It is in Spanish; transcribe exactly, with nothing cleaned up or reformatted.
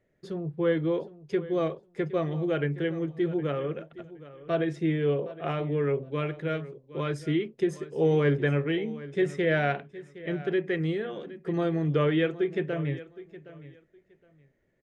Es un juego que, pueda- que podamos jugar entre multijugador, parecido a World of Warcraft o así, que se- o Elden Ring, que sea entretenido, como de mundo abierto y que también